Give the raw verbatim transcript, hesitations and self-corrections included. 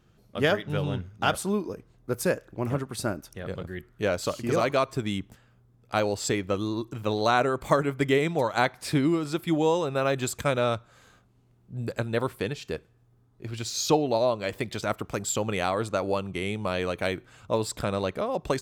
a yep. great villain. Mm-hmm. Yep. Absolutely. That's it. one hundred percent. Yeah, yeah. agreed. Yeah, so because yep. I got to the, I will say the the latter part of the game, or act two, as if you will, and then I just kind of, I never finished it. It was just so long. I think just after playing so many hours of that one game, I like I, I was kind of like, oh, I'll play